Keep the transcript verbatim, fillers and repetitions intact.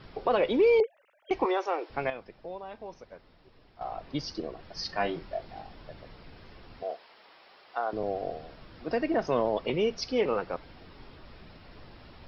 まあだからイメージ、結構皆さん考えるのって校内放送やってあ儀式のなんか司会みたいなやつだと思うんですけども、あの、具体的にはその エヌエイチケー のなんか、